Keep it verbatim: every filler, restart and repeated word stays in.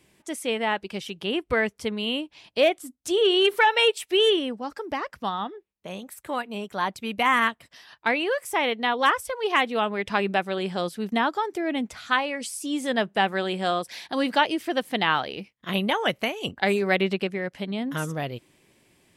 To say that because she gave birth to me. It's Dee from H B. Welcome back, Mom. Thanks, Courtney. Glad to be back. Are you excited? Now, last time we had you on, we were talking Beverly Hills. We've now gone through an entire season of Beverly Hills, and we've got you for the finale. I know it. Thanks. Are you ready to give your opinions? I'm ready.